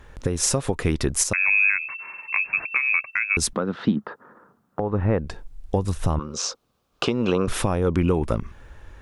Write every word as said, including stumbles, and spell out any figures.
They suffocated by the feet, or the head, or the thumbs, kindling fire below them.